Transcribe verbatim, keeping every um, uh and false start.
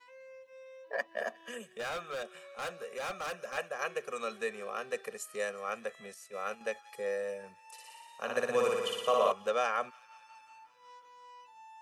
يا عم، عند يا عم عند عند عندك رونالدينيو، وعندك كريستيانو، وعندك ميسي، وعندك آه، عندك مودريتش طبعا، ده بقى يا عم.